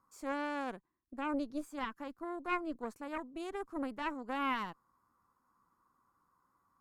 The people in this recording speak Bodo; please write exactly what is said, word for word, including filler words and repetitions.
सोर गावनि गिसि आखाइखौ गावनि गस्लायाव बे रोखोमै दाहुगार।